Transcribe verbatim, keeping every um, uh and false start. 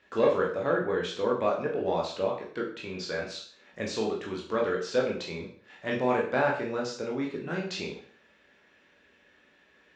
Glover at the hardware store bought Nippewa stock at thirteen cents and sold it to his brother at seventeen and bought it back in less than a week at nineteen.